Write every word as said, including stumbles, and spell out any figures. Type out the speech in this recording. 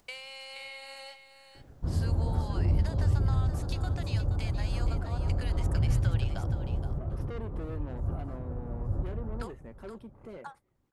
えー、すごい。だってその月ごとによって内容が変わってくるんですかね、ストーリーが。ストーリーがストーリーというよりもあのー、やるものですね。歌舞伎って